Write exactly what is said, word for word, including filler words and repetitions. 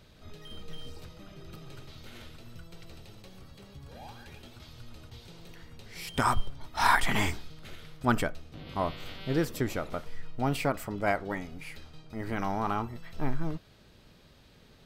Stop hardening. One shot. Oh, it is two shot, but one shot from that range. If you know what I'm. Uh-huh.